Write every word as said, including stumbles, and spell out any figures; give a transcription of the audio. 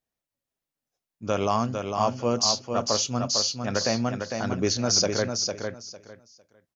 The launch offers refreshments, entertainment, and business secrets.